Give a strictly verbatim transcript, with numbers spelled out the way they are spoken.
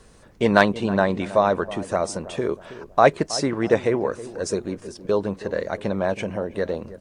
In nineteen ninety-five or two thousand two, I could see Rita Hayworth as they leave this building today. I can imagine her getting